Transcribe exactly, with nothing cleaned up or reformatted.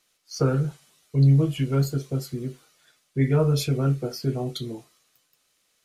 Seuls, au niveau du vaste espace libre, regardent un cheval passer lentement.